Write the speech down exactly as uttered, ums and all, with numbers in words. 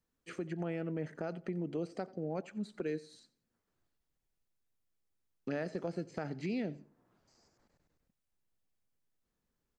foi de manhã no mercado, o Pingo Doce tá com ótimos preços. É, você gosta de sardinha?